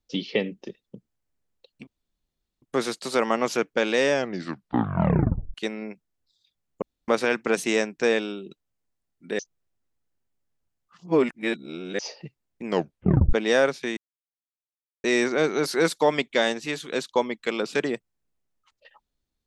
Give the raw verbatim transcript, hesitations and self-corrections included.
exigente. Pues estos hermanos se pelean y se pelean. ¿Quién va a ser el presidente del... De... Sí. No, pelearse. Es, es, es cómica, en sí es, es cómica la serie.